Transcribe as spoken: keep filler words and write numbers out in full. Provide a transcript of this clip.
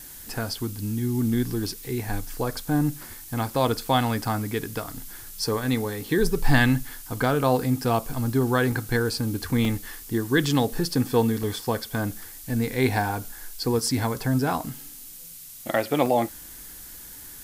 test with the new Noodler's Ahab Flex pen, and I thought it's finally time to get it done. So anyway, here's the pen. I've got it all inked up. I'm going to do a writing comparison between the original piston fill Noodler's Flex pen and the Ahab. So let's see how it turns out. All right, it's been a long